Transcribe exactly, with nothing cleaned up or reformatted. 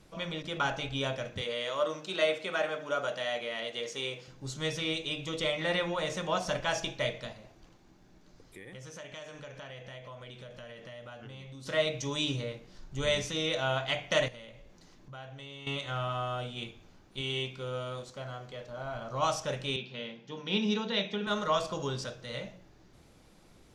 में मिलके बातें किया करते हैं और उनकी लाइफ के बारे में पूरा बताया गया है। जैसे उसमें से एक जो चैंडलर है वो ऐसे बहुत सरकास्टिक टाइप का है, okay. ऐसे सरकाज़म करता रहता है, कॉमेडी करता रहता है। बाद में दूसरा एक जोई है जो ऐसे एक्टर है। बाद में आ, ये एक उसका नाम क्या था, रॉस करके एक है जो मेन हीरो था। एक्चुअली में हम रॉस को बोल सकते हैं।